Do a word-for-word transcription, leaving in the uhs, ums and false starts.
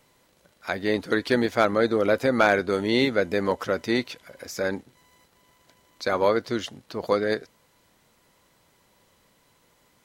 اگه اینطوری که میفرمایید دولت مردمی و دموکراتیک، اصلا جواب تو تو خود